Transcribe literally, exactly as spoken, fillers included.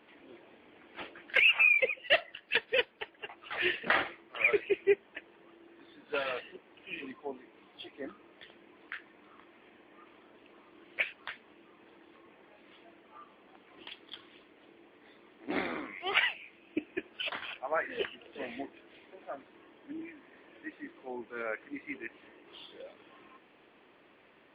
Alright. This is, uh, what do you call it? Chicken. I like this so much. Sometimes, when you, this is called, uh, can you see this? Yeah.